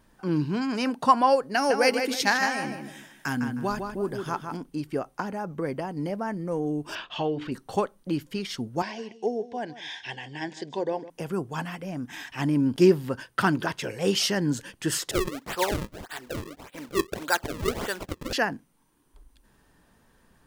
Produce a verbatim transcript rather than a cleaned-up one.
Mm-hmm. Him come out now, now ready, ready to shine. shine. And, and what, what would happen, happen if your other brother never know how he cut the fish wide open and Nancy go down every one of them and him give congratulations to Stone Trump and him give congratulations to